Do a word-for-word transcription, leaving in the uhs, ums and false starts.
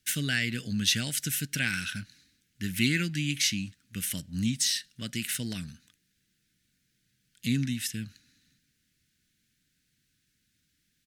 verleiden om mezelf te vertragen. De wereld die ik zie bevat niets wat ik verlang. In liefde.